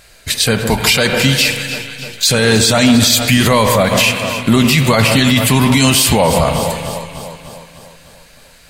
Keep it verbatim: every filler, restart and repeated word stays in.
Chcę pokrzepić, chcę zainspirować ludzi właśnie liturgią słowa.